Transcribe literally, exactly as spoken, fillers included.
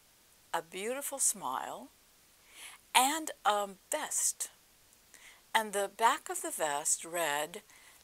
a beautiful smile, and a vest. And the back of the vest read,